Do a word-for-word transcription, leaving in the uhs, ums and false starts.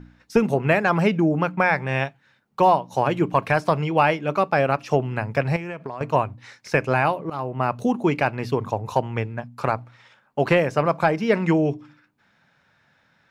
ซึ่งผมแนะนำให้ดูมากๆนะฮะก็ขอให้หยุดพอดแคสต์ตอนนี้ไว้แล้วก็ไปรับชมหนังกันให้เรียบร้อยก่อนเสร็จแล้วเรามาพูดคุยกันในส่วนของคอมเมนต์นะครับโอเคสำหรับใครที่ยังอยู่